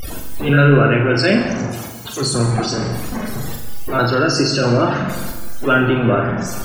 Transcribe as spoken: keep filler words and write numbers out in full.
यिनीहरू भनेको चाहिँ कस्तो हुन्छ पाँचवटा सिस्टम अफ प्लान्टिङ भयो।